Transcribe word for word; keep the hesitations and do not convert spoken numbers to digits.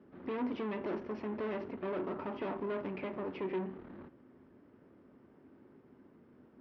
Beyond teaching methods, the Centre has developed a culture of love and care for the children.